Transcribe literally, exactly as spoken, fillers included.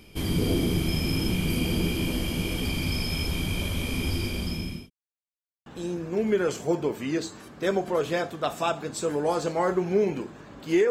Inúmeras rodovias, temos o projeto da fábrica de celulose, a maior do mundo, que eu